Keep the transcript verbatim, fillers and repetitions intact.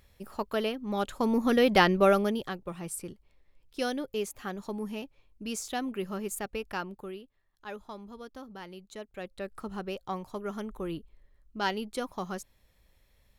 সকলে মঠসমূহলৈ দান বৰঙণি আগবঢ়াইছিল কিয়নো এই স্থানসমূহে বিশ্ৰামগৃহ হিচাপে কাম কৰি আৰু সম্ভৱতঃ বাণিজ্যত প্ৰত্যক্ষভাৱে অংশগ্ৰহণ কৰি বাণিজ্যক সহজ